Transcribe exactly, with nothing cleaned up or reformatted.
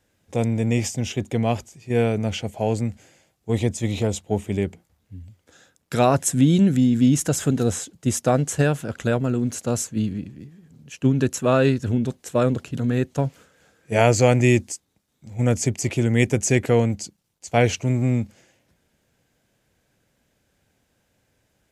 dann den nächsten Schritt gemacht, hier nach Schaffhausen, wo ich jetzt wirklich als Profi lebe. Graz-Wien, wie, wie ist das von der Distanz her? Erklär mal uns das, wie, wie Stunde, zwei, hundert, zweihundert Kilometer? Ja, so an die hundertsiebzig Kilometer circa und zwei Stunden